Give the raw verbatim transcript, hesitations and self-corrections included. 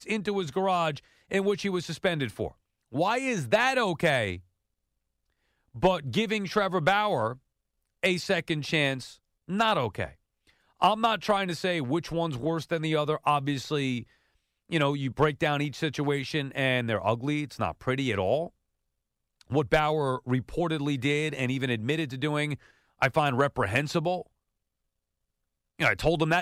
into his garage in which he was suspended for. Why is that okay? But giving Trevor Bauer a second chance, not okay. I'm not trying to say which one's worse than the other. Obviously, you know, you break down each situation and they're ugly. It's not pretty at all. What Bauer reportedly did and even admitted to doing, I find reprehensible. You know, I told him that